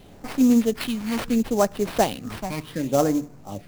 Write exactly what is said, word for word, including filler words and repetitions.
It means that she's listening to what you're saying. So. Darling,